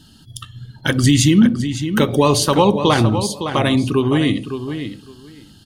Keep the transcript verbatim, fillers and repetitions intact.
Exigim, exigim que qualsevol plans per a introduir